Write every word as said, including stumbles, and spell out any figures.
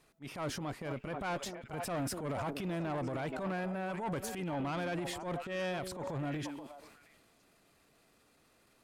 Michael Schumacher, prepáč, predsa len skôr Häkkinen alebo Räikkönen. Vôbec Finov máme radi v športe a v skokoch na lyžoch.